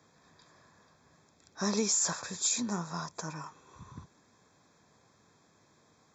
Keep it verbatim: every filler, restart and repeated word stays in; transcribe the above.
алиса включи новатора